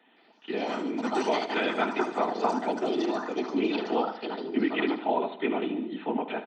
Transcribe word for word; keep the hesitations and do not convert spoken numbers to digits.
Det var ett väldigt intressant samtal där vi kom in på hur mycket det mentala spelar in i form av press.